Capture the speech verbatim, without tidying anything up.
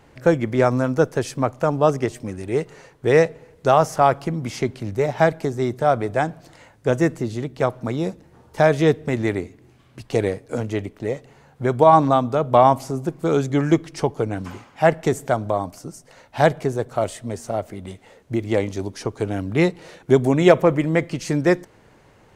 gibi yanlarında taşımaktan vazgeçmeleri ve daha sakin bir şekilde herkese hitap eden gazetecilik yapmayı tercih etmeleri bir kere öncelikle. Ve bu anlamda bağımsızlık ve özgürlük çok önemli. Herkesten bağımsız, herkese karşı mesafeli bir yayıncılık çok önemli. Ve bunu yapabilmek için de